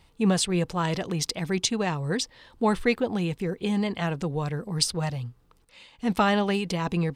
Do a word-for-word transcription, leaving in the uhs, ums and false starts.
You must reapply it at least every two hours, more frequently if you're in and out of the water or sweating. And finally, dabbing your